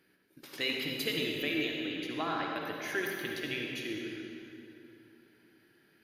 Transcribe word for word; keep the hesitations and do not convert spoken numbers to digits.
They continued valiantly to lie, but the truth continued to